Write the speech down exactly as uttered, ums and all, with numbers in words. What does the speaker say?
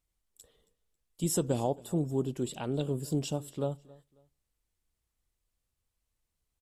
Diese Behauptung wurde durch andere Wissenschaftler